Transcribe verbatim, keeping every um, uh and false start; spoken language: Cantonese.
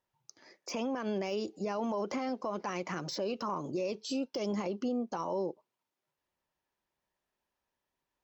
請問你有無聽過大潭水塘野豬徑喺邊度